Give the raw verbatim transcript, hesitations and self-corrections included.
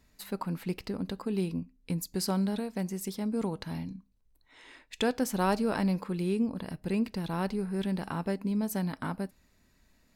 für Konflikte unter Kollegen, insbesondere wenn sie sich ein Büro teilen. Stört das Radio einen Kollegen oder erbringt der radiohörende Arbeitnehmer seine Arbeit